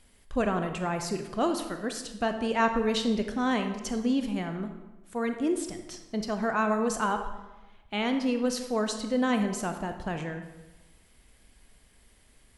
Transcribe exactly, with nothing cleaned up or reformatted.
put on a dry suit of clothes first, but the apparition declined to leave him for an instant until her hour was up, and he was forced to deny himself that pleasure.